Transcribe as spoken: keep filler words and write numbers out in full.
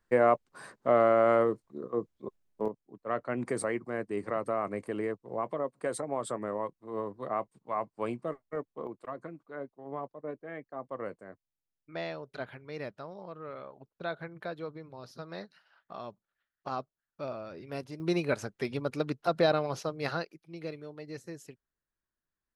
आप अ, उत्तराखंड के साइड में देख रहा था आने के लिए, वहाँ पर अब कैसा मौसम है? वहाँ आप आप वहीं पर उत्तराखंड के वहाँ पर रहते हैं, कहाँ पर रहते हैं? मैं उत्तराखंड में ही रहता हूँ। और उत्तराखंड का जो अभी मौसम है, अ, आप इमेजिन भी नहीं कर सकते कि मतलब इतना प्यारा मौसम यहाँ इतनी गर्मियों में। जैसे